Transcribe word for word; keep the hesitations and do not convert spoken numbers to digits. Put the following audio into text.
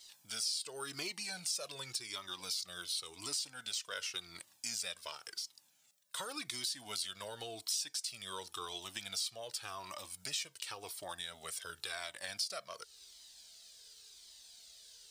This story may be unsettling to younger listeners, so listener discretion is advised. Carly Goosey was your normal sixteen-year-old girl living in a small town of Bishop, California with her dad and stepmother.